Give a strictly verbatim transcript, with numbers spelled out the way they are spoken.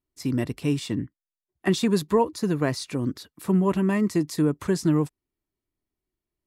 medication, and she was brought to the restaurant from what amounted to a prisoner of